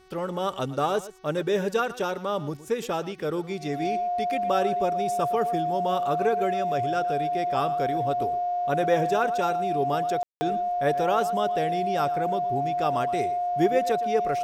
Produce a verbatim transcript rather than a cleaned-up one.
ત્રણમાં અંદાઝ અને બે હજાર ચારમાં મુઝસે શાદી કરોગી જેવી ટિકીટ બારી પરની સફળ ફિલ્મોમાં અગ્રગણ્ય મહિલા તરીકે કામ કર્યું હતું અને બે હજાર ચારની રોમાંચક ફિલ્મ ઐતરાઝમાં તેણીની આક્રમક ભૂમિકા માટે વિવેચકીય પ્રશંસા